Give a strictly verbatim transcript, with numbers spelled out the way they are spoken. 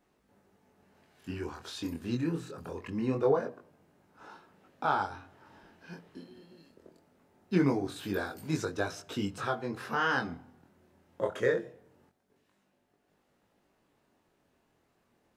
You have seen videos about me on the web? Ah, you know, sweetheart, these are just kids having fun, okay?